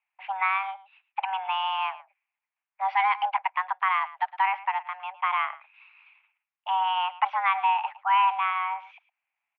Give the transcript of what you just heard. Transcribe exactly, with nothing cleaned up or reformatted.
Al final terminé no solo interpretando para doctores, pero también para eh, personal de escuelas,